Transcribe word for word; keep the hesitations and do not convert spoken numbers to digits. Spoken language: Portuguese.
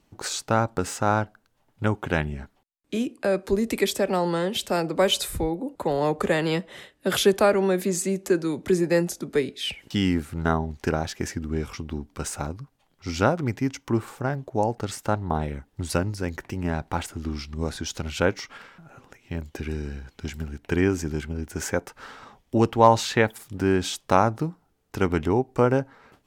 o que se está a passar na Ucrânia. E a política externa alemã está debaixo de fogo, com a Ucrânia a rejeitar uma visita do presidente do país. Kiev não terá esquecido erros do passado, já admitidos por Frank-Walter Steinmeier, nos anos em que tinha a pasta dos negócios estrangeiros, entre dois mil e treze e dois mil e dezassete, o atual chefe de Estado trabalhou para